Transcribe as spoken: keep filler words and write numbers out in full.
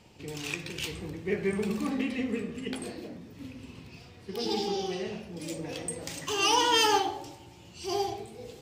Bebe mengundi di binti. Coba disuruh ya, mungkin ada.